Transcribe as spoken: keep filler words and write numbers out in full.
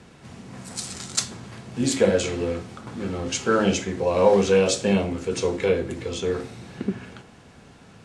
These guys are the, you know, experienced people. I always ask them if it's okay because they're